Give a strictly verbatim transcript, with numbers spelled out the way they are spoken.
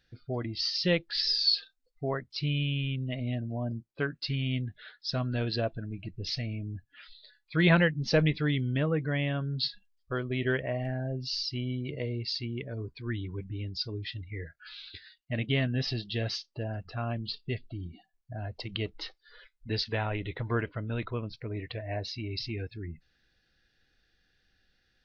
forty-six, fourteen, and one thirteen. Sum those up and we get the same three hundred seventy-three milligrams per liter as C A C O three would be in solution here. And again, this is just uh, times fifty uh, to get this value, to convert it from milliequivalents per liter to as C A C O three.